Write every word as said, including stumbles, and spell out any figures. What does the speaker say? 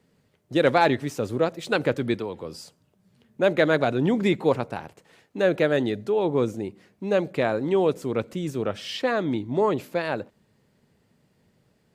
Gyere, várjuk vissza az Urat, és nem kell többé dolgozz. Nem kell megvárni a nyugdíjkorhatárt, nem kell mennyit dolgozni, nem kell nyolc óra, tíz óra, semmi, mondj fel.